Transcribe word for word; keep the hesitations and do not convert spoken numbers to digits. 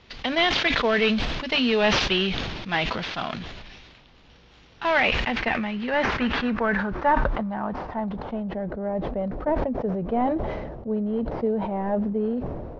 and that's recording with a U S B microphone. Alright, I've got my U S B keyboard hooked up, and now it's time to change our GarageBand preferences again. We need to have the